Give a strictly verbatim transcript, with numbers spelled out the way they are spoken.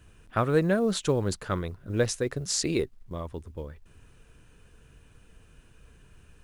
"How do they know a storm is coming unless they can see it?" marveled the boy.